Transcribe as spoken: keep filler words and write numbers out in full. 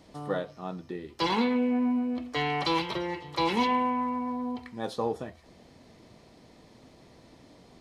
fret on the D. And that's the whole thing.